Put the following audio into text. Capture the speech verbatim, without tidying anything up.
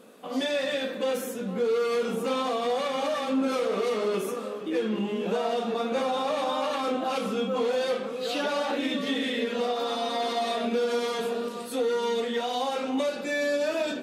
Bas görzanes imdad mangan az bu şahi cilanes zor yar madde